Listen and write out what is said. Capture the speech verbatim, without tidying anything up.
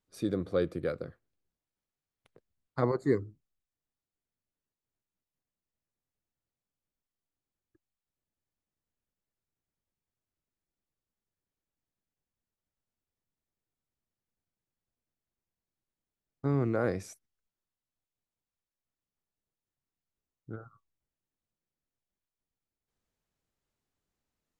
see them play together. How about you? Oh, nice. Yeah.